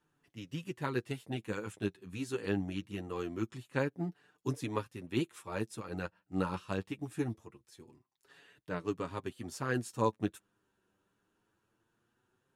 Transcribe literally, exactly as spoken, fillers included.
Die digitale Technik eröffnet visuellen Medien neue Möglichkeiten und sie macht den Weg frei zu einer nachhaltigen Filmproduktion. Darüber habe ich im Science Talk mit